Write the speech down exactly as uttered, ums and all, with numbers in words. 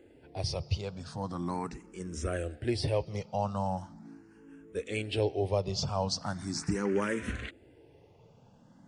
as appear before the Lord in Zion. Please help me honor the angel over this house and his dear wife.